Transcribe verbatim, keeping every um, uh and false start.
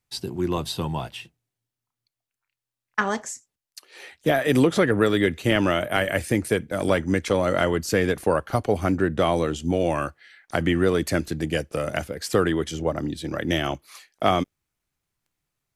that we love so much. Alex? Yeah, it looks like a really good camera. I, I think that, uh, like Mitchell, I, I would say that for a couple hundred dollars more, I'd be really tempted to get the F X thirty, which is what I'm using right now. Um,